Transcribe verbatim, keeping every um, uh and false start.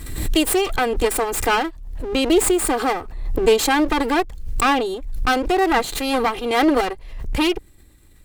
तिचे अंत्यसंस्कार बीबीसीसह देशांतर्गत आणि आंतरराष्ट्रीय वाहिन्यांवर थेट